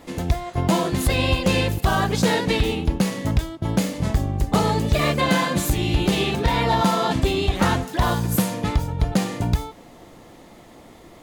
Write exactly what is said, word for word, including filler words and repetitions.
und ziehen die vorne dabei. Und jeder seine Melodie hat Platz.